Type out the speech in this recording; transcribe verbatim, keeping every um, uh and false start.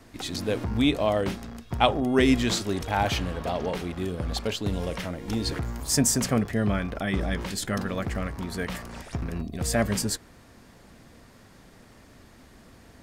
is that we are outrageously passionate about what we do, and especially in electronic music. Since since coming to Pyramind, I, I've discovered electronic music in you know San Francisco.